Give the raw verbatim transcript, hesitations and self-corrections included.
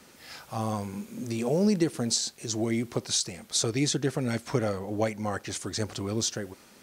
Um, the only difference is where you put the stamp. So these are different, and I've put a, a white mark just, for example, to illustrate.